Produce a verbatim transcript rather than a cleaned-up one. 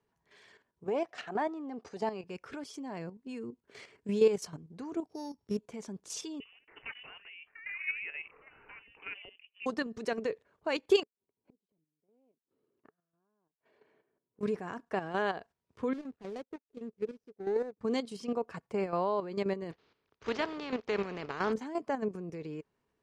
왜 가만히 있는 부장에게 그러시나요? 유. 위에선 누르고 밑에선 치. 모든 부장들 화이팅! 우리가 아까 볼륨 발레 토킹 들으시고 보내주신 것 같아요. 왜냐면은 부장님 때문에 마음 상했다는 분들이